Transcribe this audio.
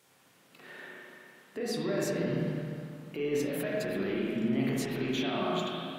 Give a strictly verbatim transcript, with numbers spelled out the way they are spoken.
This resin is effectively negatively charged.